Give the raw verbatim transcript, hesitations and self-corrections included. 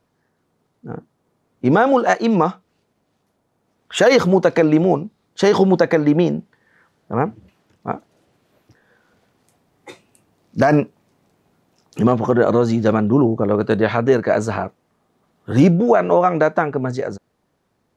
Imamul A'immah, Syekh Mutakallimun, Syekh Mutakallimin, dan Imam Fakhruddin Ar-Razi zaman dulu kalau kita dia hadir ke Azhar, ribuan orang datang ke Masjid Azhar.